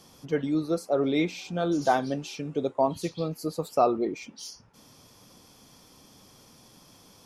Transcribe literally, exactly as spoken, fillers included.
introduces a relational dimension to the consequences of salvation.